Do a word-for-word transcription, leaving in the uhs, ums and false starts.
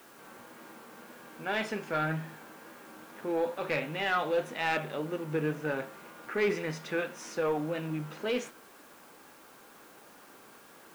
Nice and fun. Cool. Okay, now let's add a little bit of uh, craziness to it, so when we place